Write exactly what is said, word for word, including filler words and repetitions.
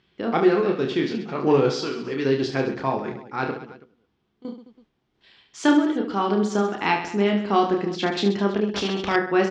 I mean, I don't know if they choose it. I don't want to assume. Maybe they just had the calling. I don't. Someone who called himself Axeman called the construction company King Park West